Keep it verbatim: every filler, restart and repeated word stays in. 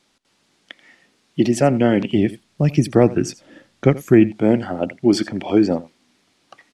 It is unknown if, like his brothers, Gottfried Bernhard was a composer.